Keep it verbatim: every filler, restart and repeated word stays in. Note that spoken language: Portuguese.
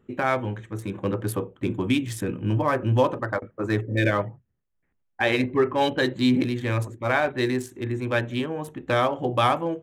Comentavam que, tipo assim, quando a pessoa tem Covid, você não vai não volta pra casa pra fazer funeral. Aí, por conta de religião, essas paradas, eles eles invadiam o hospital, roubavam